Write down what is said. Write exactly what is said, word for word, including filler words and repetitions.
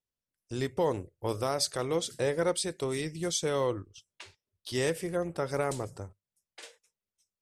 Λοιπόν, ο δάσκαλος έγραψε το ίδιο σε όλους, κι έφυγαν τα γράμματα.